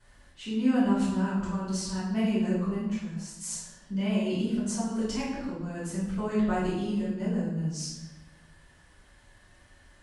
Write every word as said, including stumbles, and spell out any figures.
She knew enough now to understand many local interests, nay, even some of the technical words employed by the eager mill owners.